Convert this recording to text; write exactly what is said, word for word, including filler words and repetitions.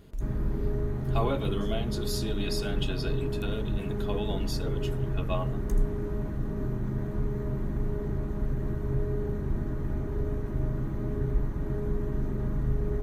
However, the remains of Celia Sanchez are interred in the Colon Cemetery, Havana.